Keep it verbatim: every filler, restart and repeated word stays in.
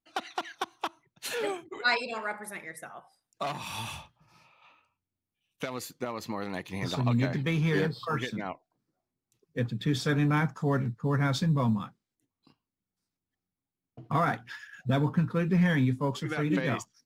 Why you don't represent yourself? Oh, that was that was more than I can handle. So you okay. need to be here yes, in person out. at the two seventy-ninth Court at Courthouse in Beaumont. All right, that will conclude the hearing. You folks are free to go.